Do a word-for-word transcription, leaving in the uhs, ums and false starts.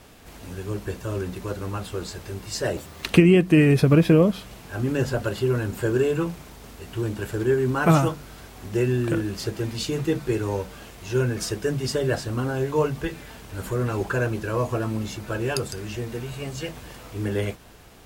el golpe de Estado del veinticuatro de marzo del setenta y seis. ¿Qué día te desaparece vos? A mí me desaparecieron en febrero, estuve entre febrero y marzo ah, del claro. setenta y siete, pero yo en el setenta y seis, la semana del golpe, me fueron a buscar a mi trabajo a la municipalidad, a los servicios de inteligencia, y me les